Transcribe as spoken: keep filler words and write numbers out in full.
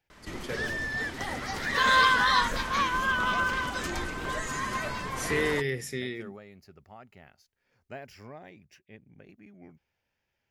Check it. Sí, sí. Their way into the podcast. That's right. And maybe we're